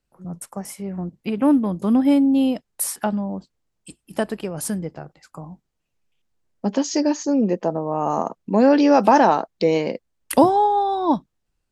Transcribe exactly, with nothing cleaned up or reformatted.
懐かしい。ほんえ、ロンドン、どの辺に、つあの、い、いた時は住んでたんですか？私が住んでたのは、最寄りはバラで、おー、